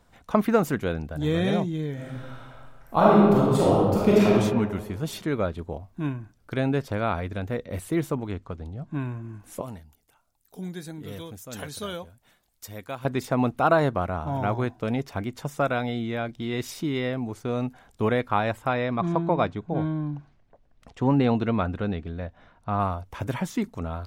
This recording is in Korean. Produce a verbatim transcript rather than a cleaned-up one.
컨피던스를 줘야 된다는 예, 거예요. 예. 아니 도대체 어떻게 자부심을 줄 수 있어 시를 가지고. 음. 그랬는데 제가 아이들한테 에세이를 써보게 했거든요. 음. 써냅니다. 공대생들도 예, 잘 써요. 제가 하듯이 한번 따라해봐라 어. 라고 했더니 자기 첫사랑의 이야기에 시에 무슨 노래 가사에 막 음. 섞어가지고 음. 좋은 내용들을 만들어내길래 아 다들 할 수 있구나.